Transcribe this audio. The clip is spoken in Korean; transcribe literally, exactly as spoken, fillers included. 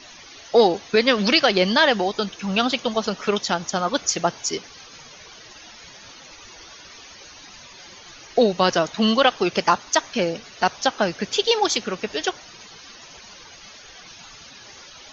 어, 왜냐면 우리가 옛날에 먹었던 경양식 돈가스는 그렇지 않잖아. 그치? 맞지? 오, 맞아. 동그랗고 이렇게 납작해. 납작하게. 그 튀김옷이 그렇게 뾰족,